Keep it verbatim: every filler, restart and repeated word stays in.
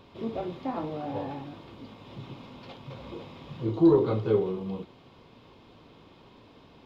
Tut on chào el culo canteo el mundo.